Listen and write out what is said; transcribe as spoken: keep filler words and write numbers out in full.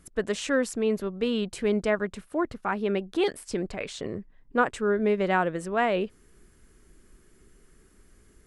but the surest means will be to endeavor to fortify him against temptation, not to remove it out of his way.